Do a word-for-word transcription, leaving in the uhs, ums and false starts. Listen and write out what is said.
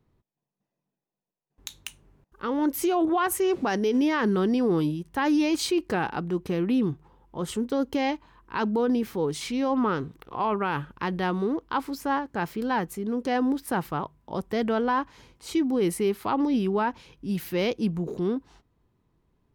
àwọn tí ó wá sí ìpàdé ní àná nìwọ̀nyí: táyé shika abdulkareem ọ̀ṣùntòkè agbonifọ̀ shioman ọ̀rá ádámù afusa kafila tinúkẹ́ mustapha ọ̀tẹ́dọ́là chibueze famuyiwa ìfẹ́ ìbùkún